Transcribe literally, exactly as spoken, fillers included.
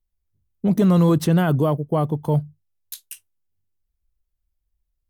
Nwoke nọ n'oche na-agụ akwụkwọ akụkọ.